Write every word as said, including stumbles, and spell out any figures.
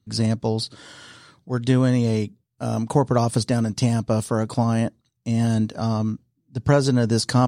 examples. We're doing a um, corporate office down in Tampa for a client, and um, the president of this company